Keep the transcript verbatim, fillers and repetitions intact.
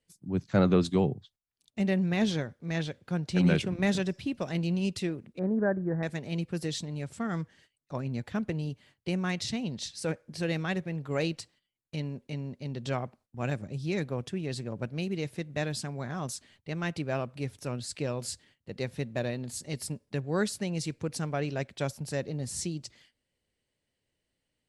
with kind of those goals. And then measure, measure, continue measure. to measure the people. And you need to, anybody you have in any position in your firm or in your company, they might change. So, so they might have been great in, in, in the job, whatever, a year ago, two years ago, but maybe they fit better somewhere else. They might develop gifts or skills that they fit better. And it's, it's the worst thing is you put somebody, like Justin said, in a seat